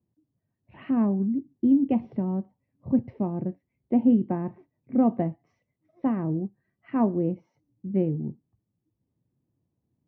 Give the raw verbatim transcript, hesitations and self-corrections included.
Rhawn, Ungelloedd, Chwitffordd, Deheubarth, Roberts, Thaw, Hawys, Dduw.